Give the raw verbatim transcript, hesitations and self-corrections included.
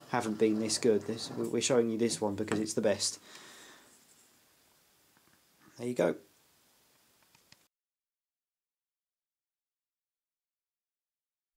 haven't been this good. This, we're showing you this one because it's the best. There you go.